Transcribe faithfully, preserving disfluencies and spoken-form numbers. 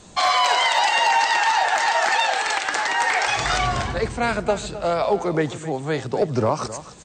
Ik vraag het dus uh, ook een beetje vanwege de opdracht.